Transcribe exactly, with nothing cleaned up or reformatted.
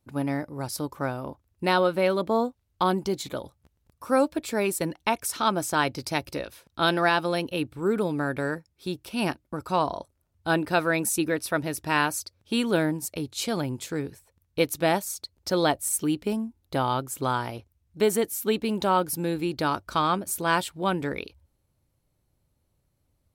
winner Russell Crowe. Now available on digital. Crowe portrays an ex-homicide detective unraveling a brutal murder he can't recall. Uncovering secrets from his past, he learns a chilling truth. It's best to let sleeping dogs lie. Visit sleeping dogs movie dot com slash Wondery.